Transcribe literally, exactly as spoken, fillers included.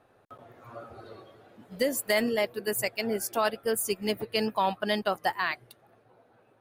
This then led to the second historically significant component of the Act.